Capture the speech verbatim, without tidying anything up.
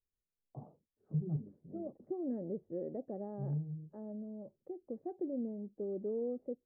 あ、そうなんですね。そう、そうなんです。だから、あの、結構サプリメントをどう設